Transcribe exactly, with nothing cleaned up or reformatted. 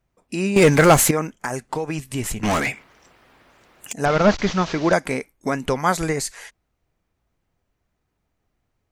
Y en relación al COVID diecinueve. La verdad es que es una figura que cuanto más les